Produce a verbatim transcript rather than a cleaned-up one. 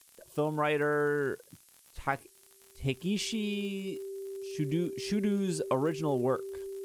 film writer Ta- Takeshi Shudu- Shudu's original work.